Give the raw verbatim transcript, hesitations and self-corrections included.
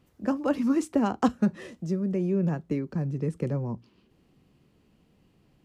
頑張りました自分で言うなっていう感じですけども、